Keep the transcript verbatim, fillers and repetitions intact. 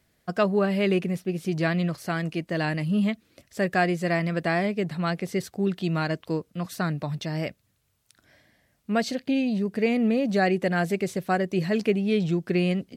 धमाका हुआ है, लेकिन इसमें किसी जानी नुकसान की इत्तला नहीं है। सरकारी ज़राए ने बताया है कि धमाके से स्कूल की इमारत को नुकसान पहुंचा है। मशरक़ी यूक्रेन में जारी तनाज़े के सिफारती हल के लिए यूक्रेन